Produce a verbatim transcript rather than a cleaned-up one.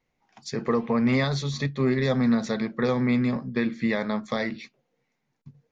Se proponía sustituir y amenazar el predominio del Fianna Fáil.